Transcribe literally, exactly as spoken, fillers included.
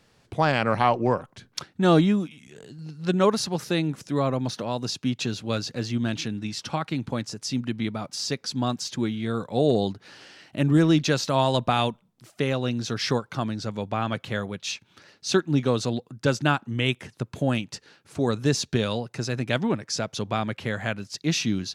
plan or how it worked. No, you. The noticeable thing throughout almost all the speeches was, as you mentioned, these talking points that seemed to be about six months to a year old, and really just all about failings or shortcomings of Obamacare, which certainly goes does not make the point for this bill, because I think everyone accepts Obamacare had its issues.